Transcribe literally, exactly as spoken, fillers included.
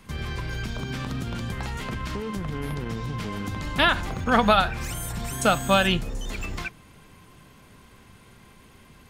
Ah, robot. What's up, buddy?